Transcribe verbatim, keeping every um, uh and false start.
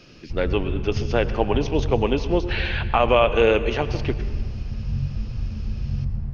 Die sind halt so, das ist halt Kommunismus, Kommunismus. Aber äh, ich habe das Gefühl,